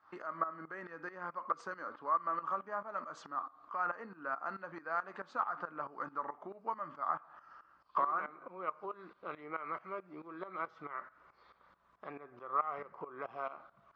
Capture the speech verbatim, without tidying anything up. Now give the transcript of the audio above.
أما من بين يديها فقد سمعت وأما من خلفها فلم أسمع. قال إلا أن في ذلك سعة له عند الركوب ومنفعة. قال هو يقول الإمام أحمد يقول لم أسمع أن الذراع يكون لها